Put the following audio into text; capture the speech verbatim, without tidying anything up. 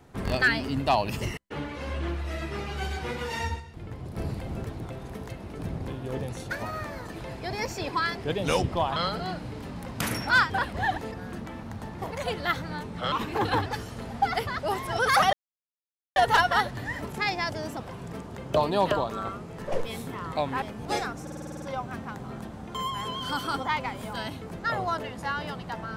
要阴道里。有点喜欢。有点喜欢。有点奇怪。啊！可以拉吗？我我猜了他吗？猜一下这是什么？导尿管啊。边条。来，不想试试用看看吗？不太敢用。对。那如果女生要用，你敢吗？